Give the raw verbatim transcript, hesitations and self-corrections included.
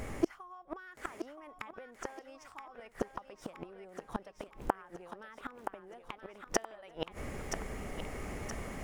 ชอบมากค่ะยิ่งเป็นแอดเวนเจอร์นี่ชอบเลยคือเอาไปเขียนรีวิวคนจะติดตามเยอะมากถ้ามันเป็นเรื่องแอดเวนเจอร์อะไรอย่างเงี้ย